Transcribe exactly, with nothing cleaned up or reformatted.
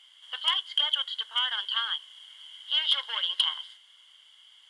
The flight's scheduled to depart on time. Here's your boarding pass.